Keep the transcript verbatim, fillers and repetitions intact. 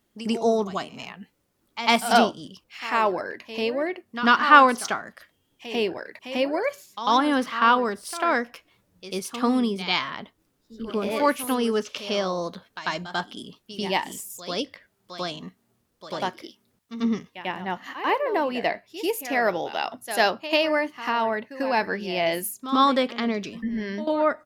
The, the old, old white man. man. S D E. Oh, Howard. Hayward? Hayward? Not, Not Howard Stark. Stark. Hayward. Hayworth? All I know is Howard Stark is Tony's dad, who unfortunately was killed by Bucky. Yes. Blake? Blaine. Blake. Bucky. Mm-hmm. Yeah, yeah, no. I don't know either. He's, He's terrible, though. So, so Hayworth, Howard, whoever he is. Small dick energy. Mm-hmm. Or